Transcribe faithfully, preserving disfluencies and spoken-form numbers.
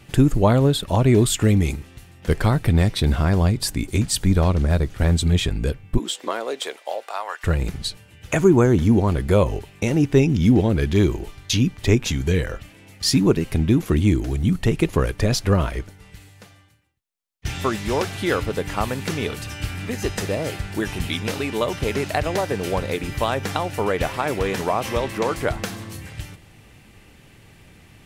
Bluetooth wireless audio streaming. The car connection highlights the eight-speed automatic transmission that boosts mileage in all powertrains. Everywhere you want to go, anything you want to do, Jeep takes you there. See what it can do for you when you take it for a test drive. For your cure for the common commute, visit today. We're conveniently located at eleven one eighty-five Alpharetta Highway in Roswell, Georgia.